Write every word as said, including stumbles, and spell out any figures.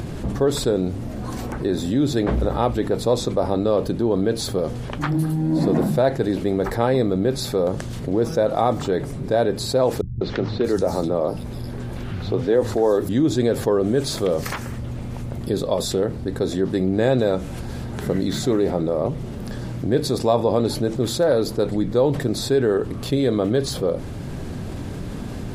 a person is using an object that's also bahana to do a mitzvah. So the fact that he's being makayim a mitzvah with that object, that itself is considered a hana. So therefore, using it for a mitzvah is aser, because you're being nana from isuri hana. Mitzvahs lav lohanis nitnu says that we don't consider kiyam a mitzvah